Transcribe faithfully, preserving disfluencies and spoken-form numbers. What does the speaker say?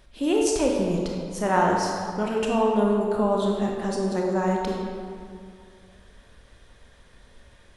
"He is taking it," said Alice, not at all knowing the cause of her cousin's anxiety.